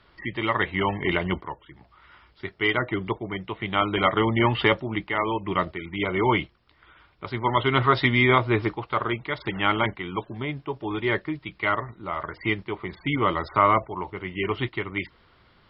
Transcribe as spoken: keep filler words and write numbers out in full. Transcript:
visite la región el año próximo. Se espera que un documento final de la reunión sea publicado durante el día de hoy. Las informaciones recibidas desde Costa Rica señalan que el documento podría criticar la reciente ofensiva lanzada por los guerrilleros izquierdistas